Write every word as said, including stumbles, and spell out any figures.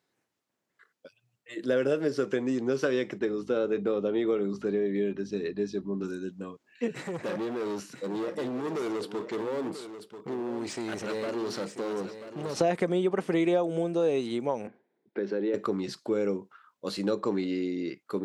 Eh, La verdad me sorprendí, no sabía que te gustaba Death Note. A mí igual me gustaría vivir en ese, en ese mundo de Death Note. También me gustaría el mundo de los Pokémon, Uy, sí, sería... atraparlos a todos. No, sabes que a mí yo preferiría un mundo de Digimon. Empezaría con mi Squirtle, o si no con mi, con